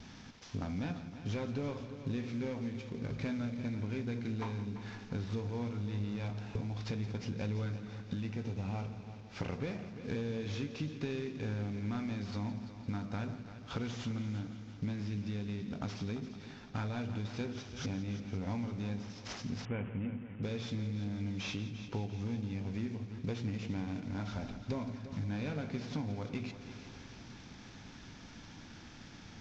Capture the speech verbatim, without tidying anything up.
La mer, j'adore les fleurs كان كنبغي داك الزهور اللي هي مختلفة الألوان اللي كتظهر في الربيع. جي كيتي ما ميزون ناتال، خرجت من منزل ديالي الأصلي على دو سبت، يعني في العمر ديال سبع سنين، باش نمشي بوغ فونيغ فيفر، باش نعيش مع مع خالي. دونك هنايا لا كيسيون هو إك